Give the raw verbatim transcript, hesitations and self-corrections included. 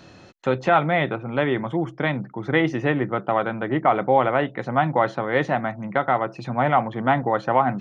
Sotsiaalmeedias on levimas uus trend, kus reisisellid võtavad endaga igale poole väikese mänguasja või eseme ning jagavad siis oma elamusi mänguasja vahendusel.